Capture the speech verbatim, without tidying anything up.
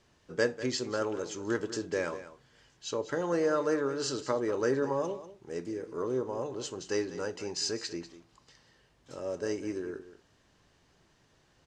the bent piece of metal that's riveted down. So apparently uh, later, this is probably a later model, maybe an earlier model. This one's dated nineteen sixty. Uh, they either